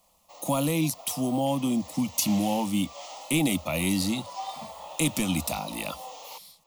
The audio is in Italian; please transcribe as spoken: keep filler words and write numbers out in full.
qual è il tuo modo in cui ti muovi e nei paesi e per l'Italia?